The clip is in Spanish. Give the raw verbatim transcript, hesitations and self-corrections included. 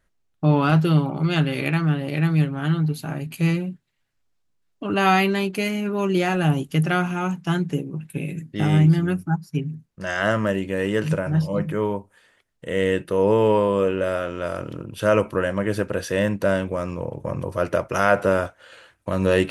Oh, a tú, me alegra, me alegra, mi hermano. Tú sabes que por la vaina hay que bolearla, hay que trabajar bastante, porque esta Sí, vaina no es sí. fácil. Nada, marica, y el No es fácil. trasnocho, eh, todo, la, la, o sea, los problemas que se presentan cuando, cuando falta plata, cuando hay